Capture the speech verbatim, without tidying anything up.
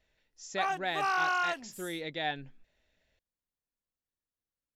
Set Advance! Red at X three again.